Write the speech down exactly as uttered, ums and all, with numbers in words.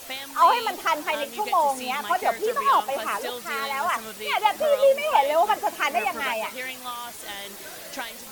เอาให้มันทันภายในชั่วโมงเนี้ยเพราะเดี๋ยวพี่ต้องออกไปหาลูกค้าแล้วอ่ะเนี่ยเดี๋ยวพี่พี่ไม่เห็นเลยว่ามันจะทันได้ยังไงอ่ะ